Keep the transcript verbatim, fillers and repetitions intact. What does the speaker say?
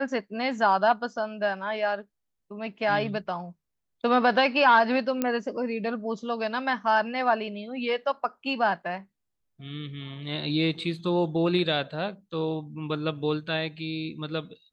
बस इतने ज्यादा पसंद है ना यार, तुम्हें क्या ही हम्म। बताऊं। तुम्हें पता है कि आज भी तुम मेरे से कोई रीडल पूछ लोगे ना, मैं हारने वाली नहीं हूँ, ये तो पक्की बात है। हम्म हम्म, ये ये चीज तो वो बोल ही रहा था, तो मतलब बोलता है कि मतलब